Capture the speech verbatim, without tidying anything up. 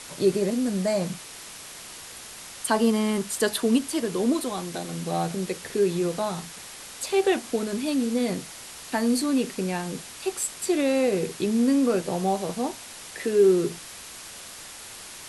얘기를 했는데 자기는 진짜 종이책을 너무 좋아한다는 거야. 근데 그 이유가 책을 보는 행위는 단순히 그냥 텍스트를 읽는 걸 넘어서서 그